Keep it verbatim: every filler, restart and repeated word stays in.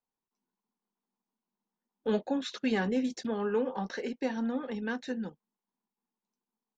On construit un évitement long entre Épernon et Maintenon.